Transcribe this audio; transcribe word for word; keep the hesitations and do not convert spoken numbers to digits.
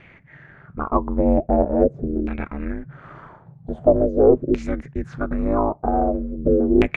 maar ook weer uh, uitzenden naar de ander. Dus voor mezelf is dat iets wat heel uh, belangrijk